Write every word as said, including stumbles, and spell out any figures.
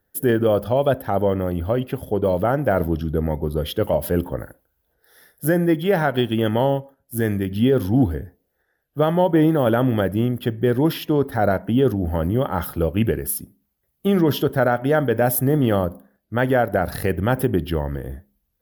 استعدادها و توانایی‌هایی که خداوند در وجود ما گذاشته غافل کنند. زندگی حقیقی ما زندگی روحه و ما به این عالم اومدیم که به رشد و ترقی روحانی و اخلاقی برسیم. این رشد و ترقی هم به دست نمیاد مگر در خدمت به جامعه.